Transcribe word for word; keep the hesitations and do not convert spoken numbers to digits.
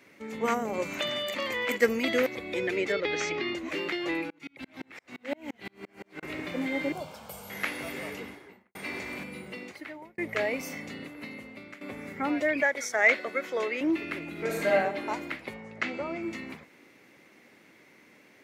Wow, in the middle, in the middle of the sea. Yeah, can I have a look? To the water, guys. From there, that side, overflowing. There's the path I'm going.